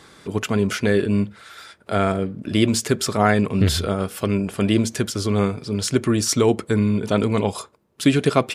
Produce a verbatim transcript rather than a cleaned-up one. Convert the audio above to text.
rutscht man eben schnell in äh, Lebenstipps rein und mhm. äh, von von Lebenstipps ist so eine so eine slippery slope in dann irgendwann auch Psychotherapie